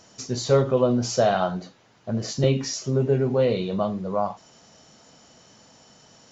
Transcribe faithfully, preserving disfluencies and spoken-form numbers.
the circle in the sand, and the snake slithered away among the rocks.